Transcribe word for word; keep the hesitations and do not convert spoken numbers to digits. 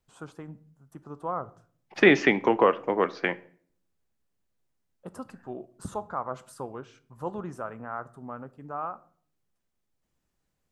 as pessoas têm tipo da tua arte. Sim, sim, concordo, concordo, sim. Então, tipo, só cabe às pessoas valorizarem a arte humana que ainda há